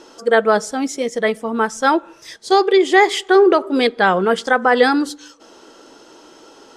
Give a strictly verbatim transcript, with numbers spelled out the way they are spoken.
Graduação em Ciência da Informação sobre gestão documental. Nós trabalhamos